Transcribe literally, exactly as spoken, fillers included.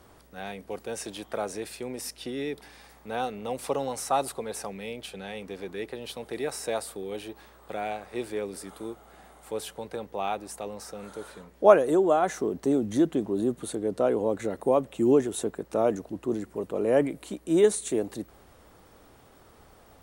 né? A importância de trazer filmes que, né, não foram lançados comercialmente, né, em D V D, que a gente não teria acesso hoje para revê-los, e tu foste contemplado e está lançando o teu filme. Olha, eu acho, tenho dito inclusive para o secretário Roque Jacob, que hoje é o secretário de Cultura de Porto Alegre, que este, entre